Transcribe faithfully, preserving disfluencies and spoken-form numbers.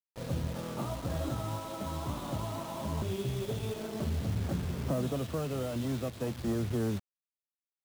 Uh, we've got a further uh, news update for you here.